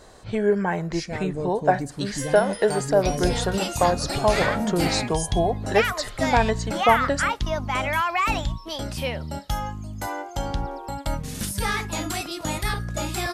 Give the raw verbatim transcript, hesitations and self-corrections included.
He reminded people that Easter is a celebration of God's power to restore hope, lift humanity from this. I feel better already. Me too.